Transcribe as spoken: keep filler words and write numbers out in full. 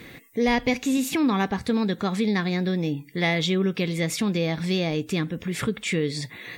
La perquisition dans l'appartement de Corville n'a rien donné. La géolocalisation des R V a été un peu plus fructueuse.